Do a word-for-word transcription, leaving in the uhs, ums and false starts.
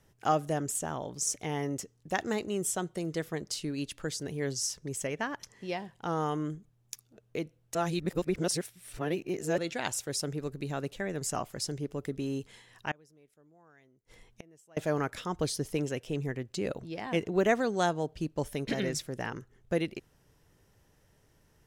of themselves. And that might mean something different to each person that hears me say that. Yeah. Um, it funny is how they dress. For some people, it could be how they carry themselves. For some people, it could be, I was made for more. And in this life, I want to accomplish the things I came here to do. Yeah. It, whatever level people think that is for them. But it